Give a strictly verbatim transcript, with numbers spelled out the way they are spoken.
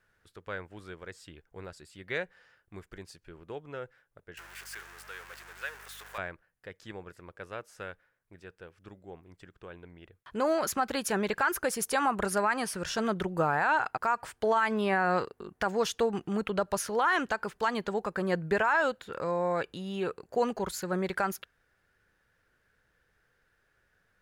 поступаем в вузы в России. У нас есть ЕГЭ, мы, в принципе, удобно, опять же, фиксированно сдаем один экзамен, поступаем. Каким образом оказаться где-то в другом интеллектуальном мире? Ну, смотрите, американская система образования совершенно другая. Как в плане того, что мы туда посылаем, так и в плане того, как они отбирают, и конкурсы в американских